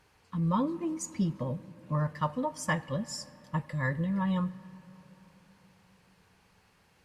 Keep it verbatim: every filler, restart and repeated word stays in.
Among these people were a couple of cyclists, a gardener I am